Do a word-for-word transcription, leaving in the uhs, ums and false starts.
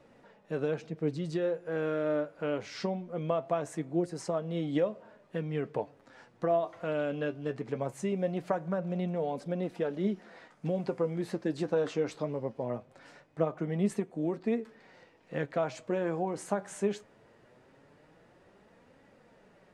edhe është një përgjigje shumë më pasigurt se sa një jo e mirë po. Pra në diplomaci me një fragment, me një nuancë, me një fjali, mund të përmbyset e gjitha që është thënë më përpara. Pra kryeministri Kurti ka shprehur saktësisht